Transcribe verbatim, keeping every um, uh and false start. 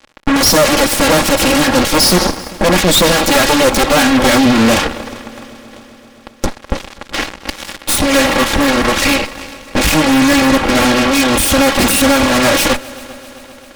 المسائل الثلاثة في هذا الفصل، ونحن سنأتي عليها تباعا بعون الله. بسم الله الرحمن الرحيم. الحمد لله رب العالمين، والصلاة والسلام على أشرف